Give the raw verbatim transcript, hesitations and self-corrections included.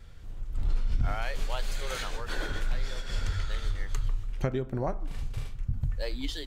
Alright, why is the filter not working? How do you open the thing in here? How do you open what? Uh, usually